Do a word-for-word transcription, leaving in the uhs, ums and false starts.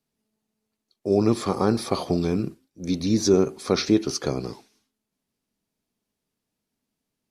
Ohne Vereinfachungen wie diese versteht es keiner.